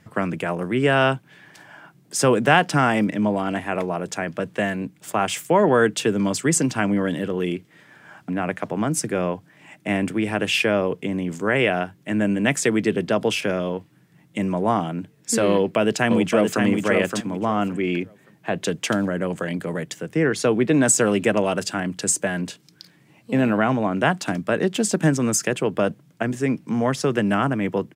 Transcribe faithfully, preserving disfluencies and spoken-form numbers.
around the Galleria. So at that time in Milan, I had a lot of time. But then flash forward to the most recent time we were in Italy, not a couple months ago, and we had a show in Ivrea. And then the next day we did a double show in Milan. So mm-hmm. by the time oh, we drove from Ivrea to Milan, we had to turn right over and go right to the theater. So we didn't necessarily get a lot of time to spend in yeah. and around Milan that time. But it just depends on the schedule. But I think more so than not, I'm able